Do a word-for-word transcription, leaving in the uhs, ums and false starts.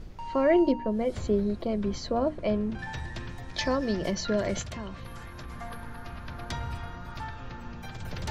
Foreign diplomats say he can be suave and charming as well as tough.